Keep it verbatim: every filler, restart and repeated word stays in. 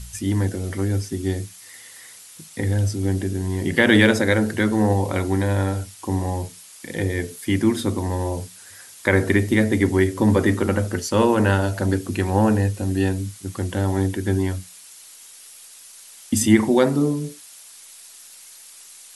encima y todo el rollo, así que era súper entretenido. Y claro, y ahora sacaron creo como algunas como eh, features o como características de que podéis combatir con otras personas, cambiar Pokémones también. Lo encontraba muy entretenido. ¿Y sigue jugando?